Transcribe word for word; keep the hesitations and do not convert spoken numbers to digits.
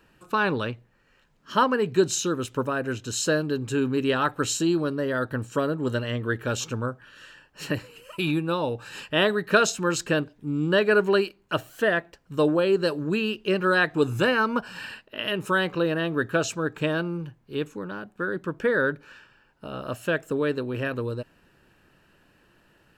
Finally, how many good service providers descend into mediocrity when they are confronted with an angry customer? You know, angry customers can negatively affect the way that we interact with them, and frankly, an angry customer can, if we're not very prepared, uh, affect the way that we handle with them.